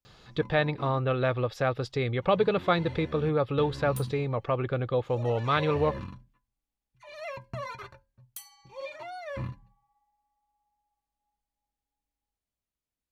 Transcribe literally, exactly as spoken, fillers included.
depending on their level of self-esteem. You're probably going to find the people who have low self-esteem are probably going to go for more manual work.